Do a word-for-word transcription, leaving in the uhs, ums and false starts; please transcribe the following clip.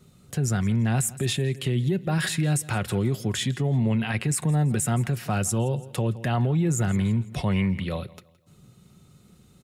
زمین نصب بشه که یه بخشی از پرتوهای خورشید رو منعکس کنن به سمت فضا تا دمای زمین پایین بیاد.